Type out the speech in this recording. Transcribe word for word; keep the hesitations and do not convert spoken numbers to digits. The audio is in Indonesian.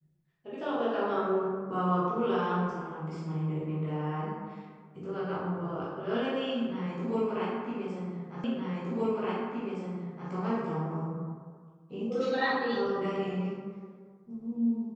Tapi kalau kakak mau bawa pulang, misalkan habis main dari Medan, itu kakak mau bawa oleh-oleh nih. Nah, itu bolu meranti biasanya. Atau, nah, itu bolu meranti biasanya. Atau enggak di Tambon. Itu Bolu sih, Kak, Meranti. kalau dari ini. Hmm.